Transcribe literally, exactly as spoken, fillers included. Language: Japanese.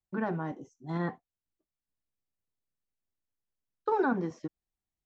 ぐらい前ですね。そうなんですよ。